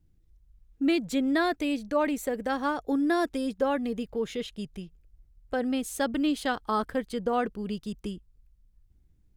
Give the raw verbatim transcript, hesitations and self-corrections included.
में जिन्ना तेज दौड़ी सकदा हा उन्ना तेज दौड़ने दी कोशश कीती पर में सभनें शा आखर च दौड़ पूरी कीती।